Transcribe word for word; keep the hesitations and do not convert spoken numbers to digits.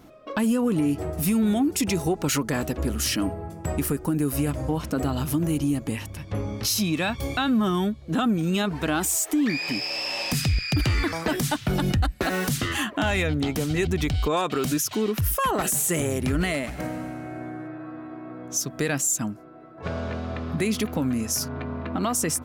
Aí eu olhei, vi um monte de roupa jogada pelo chão. E foi quando eu vi a porta da lavanderia aberta. Tira a mão da minha Brastemp. Ai, amiga, medo de cobra ou do escuro? Fala sério, né? Superação. Desde o começo, a nossa